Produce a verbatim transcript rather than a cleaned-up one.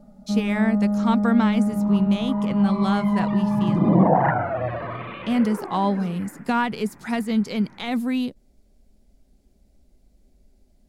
share the compromises we make and the love that we feel. And as always, God is present in every